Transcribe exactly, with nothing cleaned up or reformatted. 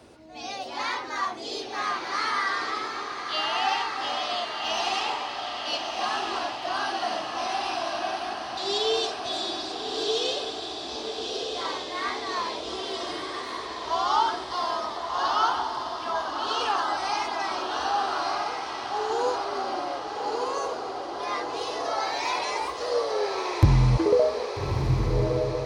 Me llamo mi mamá. Eh, eh, eh, es como todo el I, I, I, la nariz. O, o, o, yo miro el reloj. U, u, u, mi amigo eres tú.